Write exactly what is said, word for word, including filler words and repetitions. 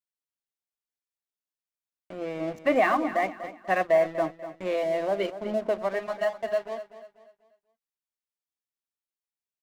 E speriamo, dai, sarà bello. E vabbè, comunque vorremmo darti ad agosto.